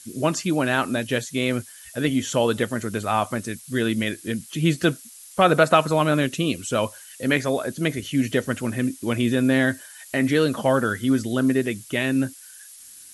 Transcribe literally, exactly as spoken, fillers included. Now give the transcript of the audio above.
once he went out in that Jets game, I think you saw the difference with this offense. It really made it. He's the probably the best offensive lineman on their team, so it makes a it makes a huge difference when him when he's in there. And Jalen Carter, he was limited again.